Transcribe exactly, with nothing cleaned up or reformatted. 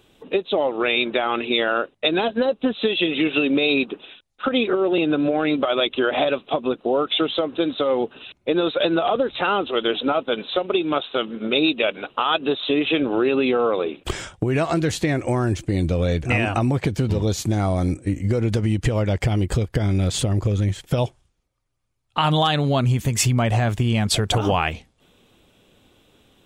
It's all rain down here, and that that decision is usually made pretty early in the morning by like your head of public works or something. So in those in the other towns where there's nothing, somebody must have made an odd decision really early. We don't understand Orange being delayed. Yeah. I'm, I'm looking through the list now, and you go to W P L R dot com, you click on uh, storm closings. Phil? On line one, he thinks he might have the answer to oh. why.